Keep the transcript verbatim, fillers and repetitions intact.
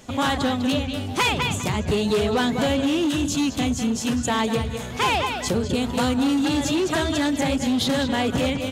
化妆脸，嘿，夏天夜晚和你一起看星星眨眼，嘿，秋天和你一起徜徉在金色麦田。